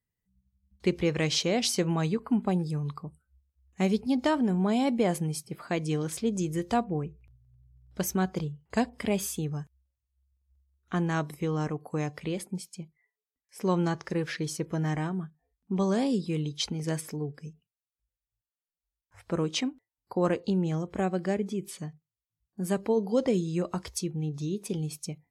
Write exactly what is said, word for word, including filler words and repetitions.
Ты превращаешься в мою компаньонку. А ведь недавно в мои обязанности входило следить за тобой. Посмотри, как красиво. Она обвела рукой окрестности, словно открывшаяся панорама была ее личной заслугой. Впрочем, Кора имела право гордиться. За полгода ее активной деятельности